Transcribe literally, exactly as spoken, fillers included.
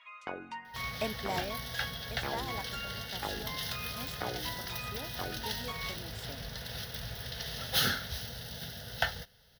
El plaer està a la comunicació més que a la informació que pugui obtenir-se.